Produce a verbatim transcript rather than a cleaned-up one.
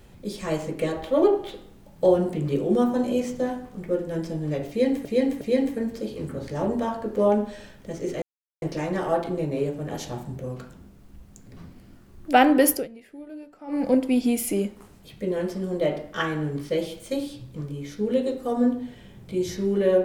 Ich heiße Gertrud und bin die Oma von Esther und wurde neunzehnhundertvierundfünfzig in Großlaudenbach geboren. Das ist ein kleiner Ort in der Nähe von Aschaffenburg. Wann bist du in die Schule gekommen und wie hieß sie? Ich bin neunzehnhunderteinundsechzig in die Schule gekommen. Die Schule